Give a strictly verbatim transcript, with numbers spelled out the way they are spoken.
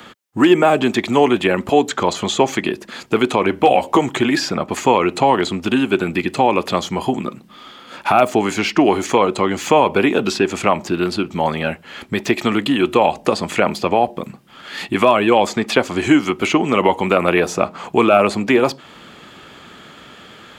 Reimagine Technology är en podcast från Sofigate där vi tar dig bakom kulisserna på företagen som driver den digitala transformationen. Här får vi förstå hur företagen förbereder sig för framtidens utmaningar med teknologi och data som främsta vapen. I varje avsnitt träffar vi huvudpersonerna bakom denna resa och lär oss om deras